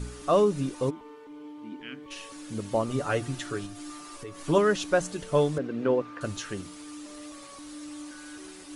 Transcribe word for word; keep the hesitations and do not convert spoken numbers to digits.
Oh, the oak, the ash, and the bonny ivy tree, they flourish best at home in the north country.